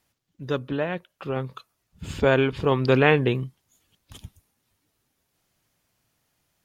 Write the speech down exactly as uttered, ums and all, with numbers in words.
The black trunk fell from the landing.